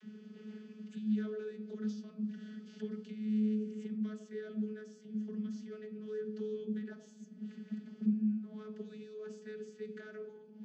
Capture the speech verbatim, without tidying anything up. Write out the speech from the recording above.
y habla de corazón, porque en base a algunas informaciones no del todo veraz, no ha podido hacerse cargo